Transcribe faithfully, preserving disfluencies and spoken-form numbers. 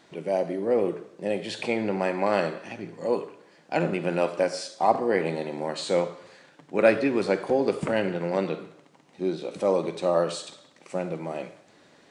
of Abbey Road, and it just came to my mind, Abbey Road. I don't even know if that's operating anymore. So what I did was I called a friend in London, who's a fellow guitarist, friend of mine,